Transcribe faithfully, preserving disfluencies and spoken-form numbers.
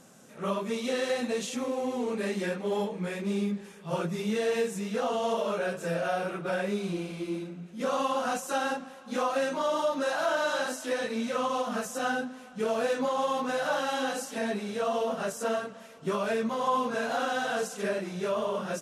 راوی نشونه مؤمنین، هادی زیارت اربعین. یا حسن یا امام عسکری، یا حسن یا امام عسکری، یا حسن یا امام عسکری، یا حسن.